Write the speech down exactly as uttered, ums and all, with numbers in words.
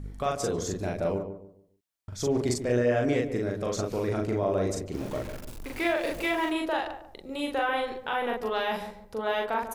katsellut sit näitä sulkispelejä ja miettinyt, että olisi ollut ihan kiva olla itsekin mukana. Ky- kyllähän niitä, niitä aina tulee, tulee